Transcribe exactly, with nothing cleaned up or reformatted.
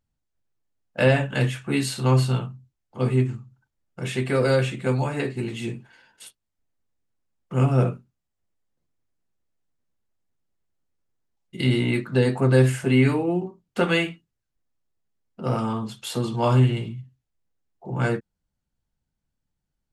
É, é tipo isso, nossa, horrível. Eu achei que eu, eu achei que eu ia morrer aquele dia. Aham. E daí quando é frio, também. Ah, as pessoas morrem com raiva.